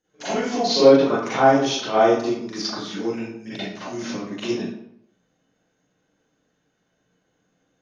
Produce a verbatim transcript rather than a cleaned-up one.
Prüfung sollte man keine streitigen Diskussionen mit dem Prüfer beginnen.